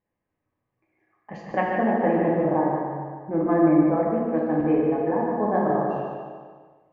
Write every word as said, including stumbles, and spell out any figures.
Es tracta de farina torrada, normalment d'ordi però també de blat o d'arròs.